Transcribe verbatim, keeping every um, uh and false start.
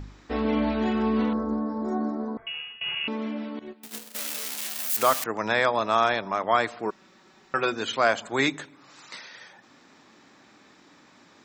Doctor Winnail and I and my wife were this last week.